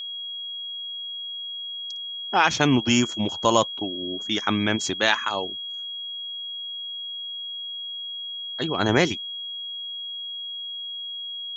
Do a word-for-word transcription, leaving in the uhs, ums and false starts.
عشان نضيف ومختلط وفي حمام سباحة و... ايوه انا مالي.